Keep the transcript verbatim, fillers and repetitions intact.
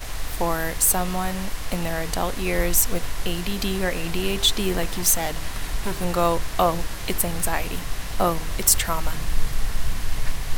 for someone in their adult years with A D D or A D H D, like you said, who can go, oh, it's anxiety, oh, it's trauma.